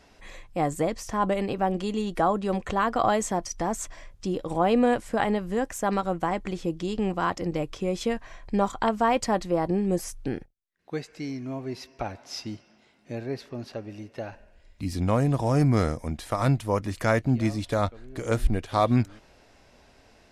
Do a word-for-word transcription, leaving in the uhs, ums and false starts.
Er selbst habe in Evangelii Gaudium klar geäußert, dass die Räume für eine wirksamere weibliche Gegenwart in der Kirche noch erweitert werden müssten. Diese neuen Räume und Verantwortlichkeiten, die sich da geöffnet haben,